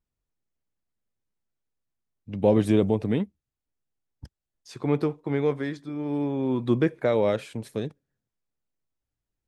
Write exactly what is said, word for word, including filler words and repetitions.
Do Bob dele é bom também? Você comentou comigo uma vez do, do B K, eu acho, não foi?